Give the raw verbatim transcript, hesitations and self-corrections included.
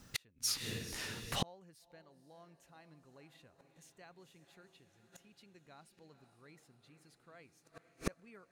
Paul has spent a long time in Galatia establishing churches and teaching the gospel of the grace of Jesus Christ, that we are